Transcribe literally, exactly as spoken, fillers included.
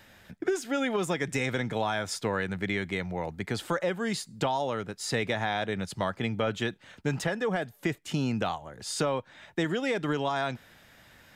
This really was like a David and Goliath story in the video game world, because for every dollar that Sega had in its marketing budget, Nintendo had fifteen dollars. So they really had to rely on